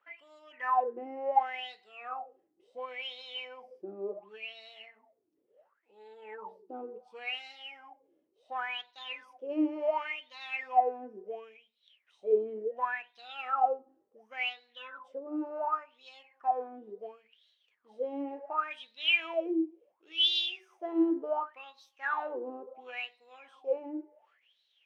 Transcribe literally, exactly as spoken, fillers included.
choćby i sama powstało piekło się.